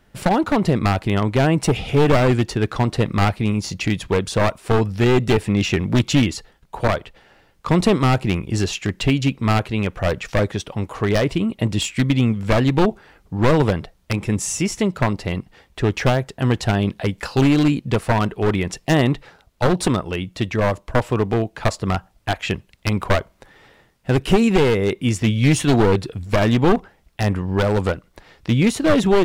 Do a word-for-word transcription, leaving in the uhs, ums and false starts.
Find Content Marketing. I'm going to head over to the Content Marketing Institute's website for their definition, which is, quote, content marketing is a strategic marketing approach focused on creating and distributing valuable, relevant, and consistent content to attract and retain a clearly defined audience and ultimately to drive profitable customer action, end quote. Now the key there is the use of the words valuable and relevant. The use of those